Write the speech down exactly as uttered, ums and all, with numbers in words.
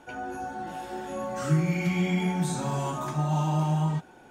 Dreams are called.